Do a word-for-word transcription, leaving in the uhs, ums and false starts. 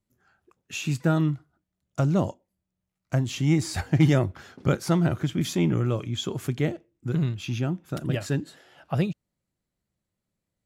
she's done a lot, and she is so young. But somehow, because we've seen her a lot, you sort of forget that mm. she's young, if that makes yeah. sense. I think